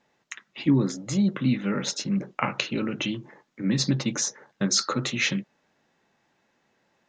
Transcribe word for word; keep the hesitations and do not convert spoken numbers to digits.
He was deeply versed in archaeology, numismatics and Scottish antiquities.